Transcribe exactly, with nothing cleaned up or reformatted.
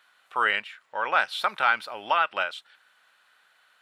per inch or less, sometimes a lot less.